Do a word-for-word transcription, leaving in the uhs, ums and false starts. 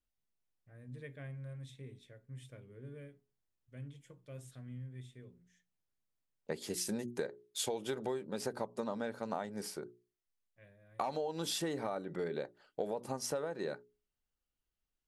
Yani direkt aynılarını şey çakmışlar böyle ve bence çok daha samimi bir şey olmuş. Ya kesinlikle. Soldier Boy mesela Kaptan Amerika'nın aynısı. Ee, Ama aynen. onun şey hali böyle. O vatansever ya.